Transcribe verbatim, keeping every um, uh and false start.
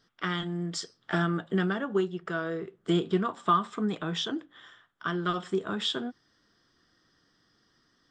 And um, no matter where you go, there, you're not far from the ocean. I love the ocean.